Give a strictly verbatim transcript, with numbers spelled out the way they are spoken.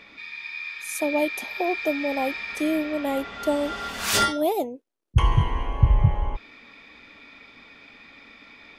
So I told them what I do when I don't win.